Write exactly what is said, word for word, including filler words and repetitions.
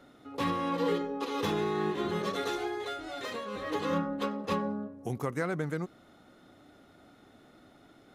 Un cordiale benvenuto.